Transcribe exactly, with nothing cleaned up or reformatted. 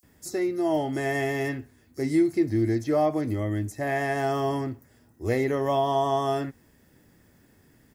Say no, man, but you can do the job when you're in town later on.